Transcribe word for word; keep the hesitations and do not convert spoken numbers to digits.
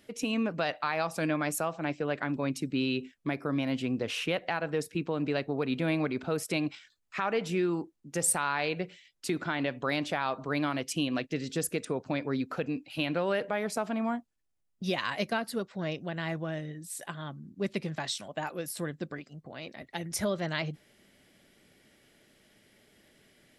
the team, but I also know myself, and I feel like I'm going to be micromanaging the shit out of those people and be like, well, what are you doing? What are you posting? How did you decide to kind of branch out, bring on a team? Like, did it just get to a point where you couldn't handle it by yourself anymore? Yeah, it got to a point when I was um, with the confessional. That was sort of the breaking point. I, until then, I had